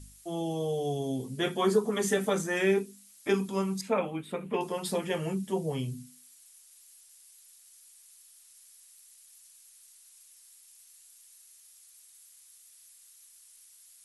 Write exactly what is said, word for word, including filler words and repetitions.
O depois eu comecei a fazer pelo plano de saúde, só que pelo plano de saúde é muito ruim.